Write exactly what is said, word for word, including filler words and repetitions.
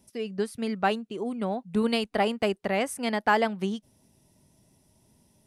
tuig dos mil twenty-one, dunay thirty-three nga natalang vehicle